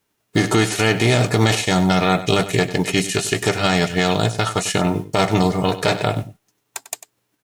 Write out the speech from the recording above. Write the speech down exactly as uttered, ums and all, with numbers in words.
Bydd gweithredu argymellion ar adolygiad yn ceisio sicrhau rheolaeth achosion barnwrol gadarn